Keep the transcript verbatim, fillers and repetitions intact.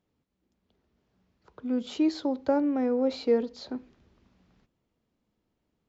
включи султан моего сердца